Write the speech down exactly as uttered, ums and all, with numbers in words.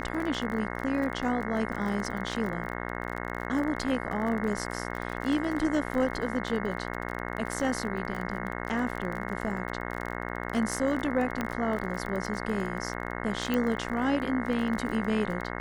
untarnishably clear, childlike eyes on Sheila. "I will take all risks, even to the foot of the gibbet. Accessory, Danton, after the fact." And so direct and cloudless was his gaze that Sheila tried in vain to evade it.